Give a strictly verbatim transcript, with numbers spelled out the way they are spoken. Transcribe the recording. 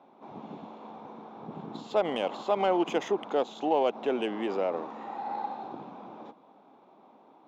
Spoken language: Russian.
Саммер. Самая лучшая шутка. Слово телевизор.